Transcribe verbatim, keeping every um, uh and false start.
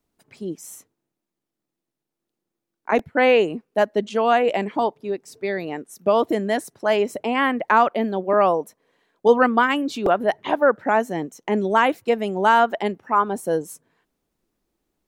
of peace. I pray that the joy and hope you experience, both in this place and out in the world, will remind you of the ever-present and life-giving love and promises